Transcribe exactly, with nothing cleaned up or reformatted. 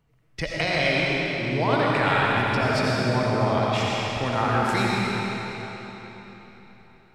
To A, you want a guy that doesn't want to watch pornography.